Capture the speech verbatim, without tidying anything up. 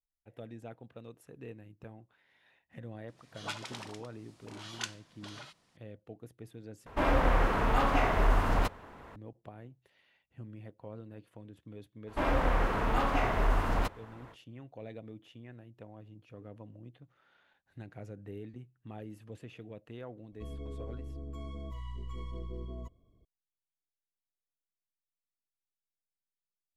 atualizar comprando outro C D, né? Então, era uma época, cara, muito boa ali, o Play um, né? Que é, poucas pessoas assim. Meu pai, eu me recordo, né, que foi um dos meus primeiros. Eu não tinha, um colega meu tinha, né? Então a gente jogava muito na casa dele. Mas você chegou a ter algum desses consoles?